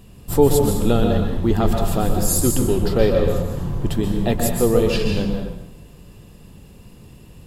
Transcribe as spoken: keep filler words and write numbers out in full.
Enforcement learning, we have to find a suitable trade-off between exploration and